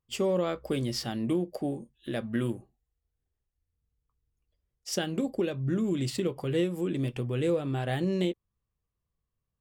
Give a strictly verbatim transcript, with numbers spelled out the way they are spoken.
chora kwenye sanduku la bluu. Sanduku la bluu lisilokolevu limetobolewa mara nne